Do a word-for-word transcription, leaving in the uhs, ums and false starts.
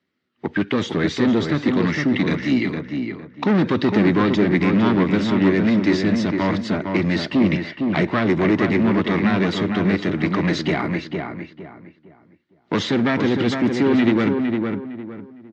O piuttosto, essendo stati conosciuti da Dio, come potete rivolgervi di nuovo verso gli elementi senza forza e meschini, ai quali volete di nuovo tornare a sottomettervi come schiavi? Osservate le prescrizioni riguardanti